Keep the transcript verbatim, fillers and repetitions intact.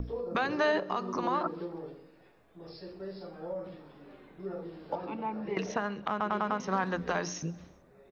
Ben de aklıma önemli değil, sen sen halledersin.